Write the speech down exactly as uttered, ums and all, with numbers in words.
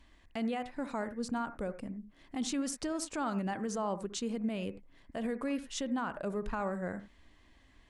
And yet her heart was not broken, and she was still strong in that resolve which she had made, that her grief should not overpower her.